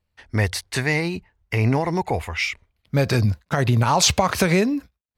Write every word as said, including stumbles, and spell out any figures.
met twee enorme koffers. Met een kardinaalspak erin